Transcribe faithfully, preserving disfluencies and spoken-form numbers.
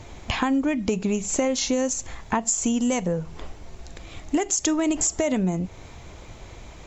one hundred degrees Celsius at sea level. Let's do an experiment.